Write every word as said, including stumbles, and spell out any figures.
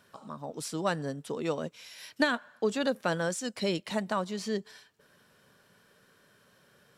嘛，五十万人左右哎。那我觉得反而是可以看到，就是